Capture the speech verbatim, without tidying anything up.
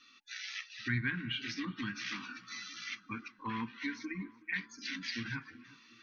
Revenge is not my style, but obviously accidents will happen.